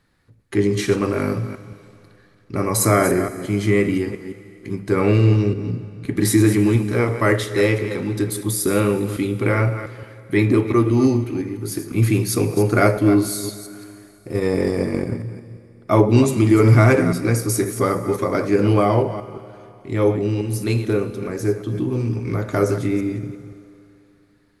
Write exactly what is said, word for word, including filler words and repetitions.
que a gente chama na, na nossa área de engenharia. Então, que precisa de muita parte técnica, muita discussão, enfim, para vender o produto. E você, enfim, são contratos, alguns milionários, né? Se você for, for falar de anual, e alguns nem tanto, mas é tudo na casa de